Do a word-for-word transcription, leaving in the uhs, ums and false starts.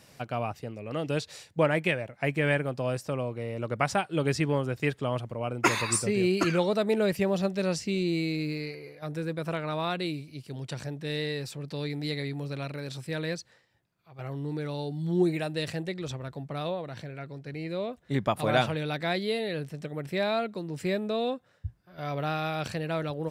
acaba haciéndolo, ¿no? Entonces, bueno, hay que ver, hay que ver con todo esto lo que, lo que pasa. Lo que sí podemos decir es que lo vamos a probar dentro de poquito Sí, tiempo. Y luego también lo decíamos antes así, antes de empezar a grabar, y, y que mucha gente, sobre todo hoy en día que vivimos de las redes sociales, habrá un número muy grande de gente que los habrá comprado, habrá generado contenido, y para afuera. Habrá salido en la calle, en el centro comercial, conduciendo, habrá generado en algunos